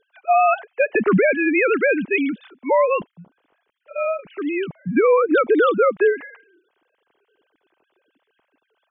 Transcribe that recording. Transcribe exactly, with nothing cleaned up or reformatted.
Uh, compared to the other better things, Marlo, uh, for you, no, nothing else out there.